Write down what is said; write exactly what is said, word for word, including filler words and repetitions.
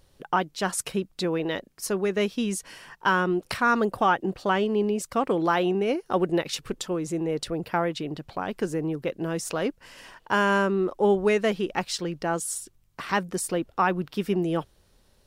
I just keep doing it. So whether he's um, calm and quiet and playing in his cot or laying there, I wouldn't actually put toys in there to encourage him to play because then you'll get no sleep, um, or whether he actually does have the sleep, I would give him the op-